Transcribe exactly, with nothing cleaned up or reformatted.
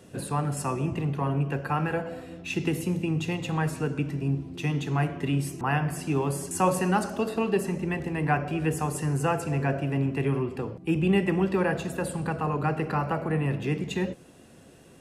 persoană sau intri într-o anumită cameră și te simți din ce în ce mai slăbit, din ce în ce mai trist, mai anxios sau se nasc tot felul de sentimente negative sau senzații negative în interiorul tău. Ei bine, de multe ori acestea sunt catalogate ca atacuri energetice